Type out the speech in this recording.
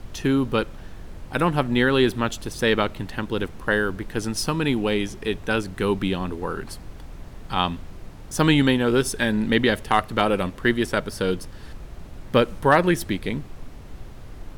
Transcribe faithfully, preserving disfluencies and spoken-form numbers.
too, but I don't have nearly as much to say about contemplative prayer because in so many ways it does go beyond words. Um, some of you may know this, and maybe I've talked about it on previous episodes, but broadly speaking,